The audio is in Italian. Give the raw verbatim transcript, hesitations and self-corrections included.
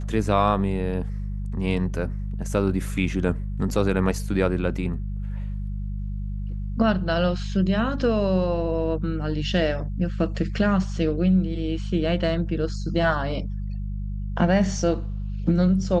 altri esami e niente, è stato difficile. Non so se l'hai mai studiato il latino. Guarda, l'ho studiato mm, al liceo, io ho fatto il classico, quindi sì, ai tempi lo studiai. Adesso non so